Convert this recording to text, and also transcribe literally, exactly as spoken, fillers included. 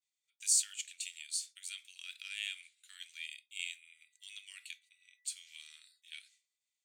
this search continues. For example, I, I am currently in on the market to uh, yeah